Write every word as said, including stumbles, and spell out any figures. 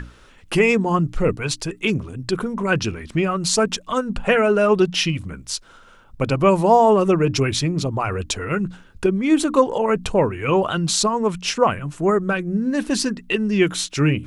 came on purpose to England to congratulate me on such unparalleled achievements. But above all other rejoicings on my return, the musical oratorio and song of triumph were magnificent in the extreme.